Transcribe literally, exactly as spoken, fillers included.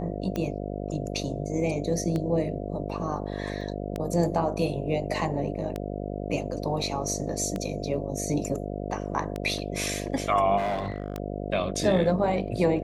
一点影评之类的，就是因为我很怕我真的到电影院看了一个两个多小时的时间，结果是一个大烂片。哦，了解。所以我都会有一